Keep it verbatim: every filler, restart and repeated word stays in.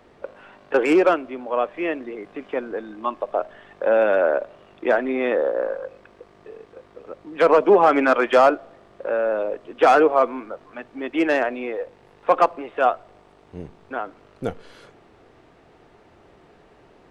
تغييرا ديموغرافيا لتلك المنطقة. يعني جردوها من الرجال، جعلوها مدينة يعني فقط نساء. نعم نعم.